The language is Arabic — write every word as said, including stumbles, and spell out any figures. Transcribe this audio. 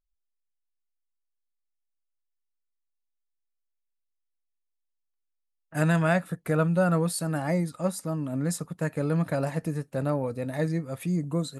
انا معاك في الكلام ده. انا بص، انا عايز اصلا، انا لسه كنت هكلمك على حتة التنوع دي. انا عايز يبقى فيه جزء